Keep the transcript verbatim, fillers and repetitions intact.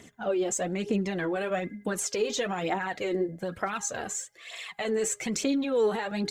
oh yes, I'm making dinner. What am I, what stage am I at in the process? And this continual having